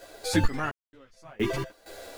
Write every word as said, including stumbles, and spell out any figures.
Super Mario U S A